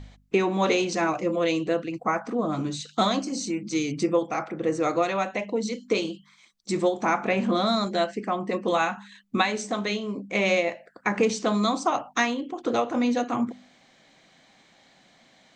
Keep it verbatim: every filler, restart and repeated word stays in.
Eu morei já, eu morei em Dublin quatro anos. Antes de, de, de voltar para o Brasil agora, eu até cogitei de voltar para a Irlanda, ficar um tempo lá, mas também é, a questão não só aí em Portugal também já está um